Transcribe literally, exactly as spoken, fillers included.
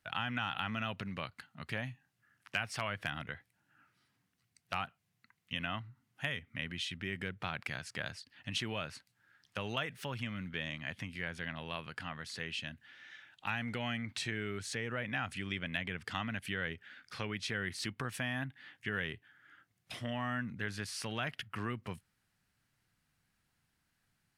I'm not. I'm an open book, okay? That's how I found her. Thought, you know, hey, maybe she'd be a good podcast guest. And she was. Delightful human being. I think you guys are going to love the conversation. I'm going to say it right now. If you leave a negative comment, if you're a Chloe Cherry super fan, if you're a porn, there's a select group of